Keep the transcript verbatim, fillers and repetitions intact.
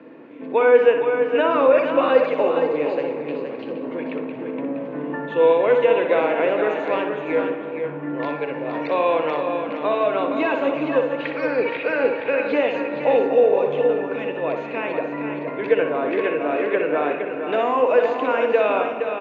Where is it? Where is it? No, it's my... Oh, yes, I am. Yes, I am. Great, great, great. So, where's the other guy? I know there's a slime here. No, I'm gonna die. Oh, no. Oh, no. Yes, I killed him. Uh, uh, uh, yes. Oh, oh, I killed him. Kind of twice. Kinda. Kinda. You're gonna die. You're gonna die. You're gonna die. No, it's kinda.